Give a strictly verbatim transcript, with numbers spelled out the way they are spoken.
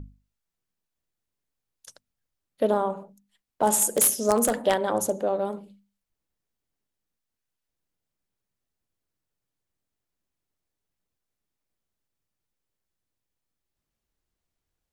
Genau. Was isst du sonst noch gerne außer Burger?